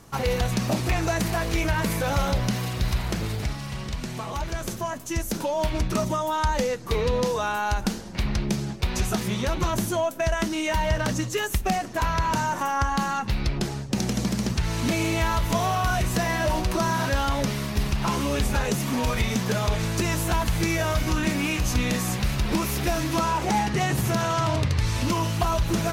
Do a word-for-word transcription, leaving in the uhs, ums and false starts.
rompendo esta estagnação. Palavras fortes como um trovão a ecoar, desafiando a soberania, era de despertar. Minha voz é o clarão, a luz na escuridão, desafiando limites, buscando a redenção. No palco da